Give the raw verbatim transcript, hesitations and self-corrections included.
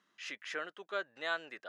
शिक्षण तुका ज्ञान दिता.